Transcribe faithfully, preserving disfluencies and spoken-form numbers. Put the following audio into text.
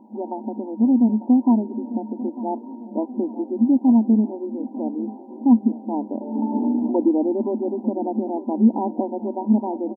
یا وسط حضور دانشگاه فرهنگی پیشرفت کشور با شکل‌گیری تمدن نوین اسلامی تأسیس کرده. مدیرعامل بنیاد شرافت رضوی از آغاز بهره‌برداری